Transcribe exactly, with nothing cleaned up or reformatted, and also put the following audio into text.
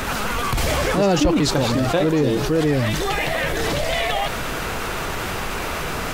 Oh, Jockey's got me. Brilliant, brilliant.